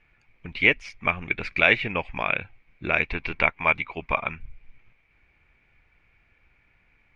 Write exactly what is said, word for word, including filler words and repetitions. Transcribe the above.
Und jetzt machen wir das Gleiche noch mal, leitete Dagmar die Gruppe an.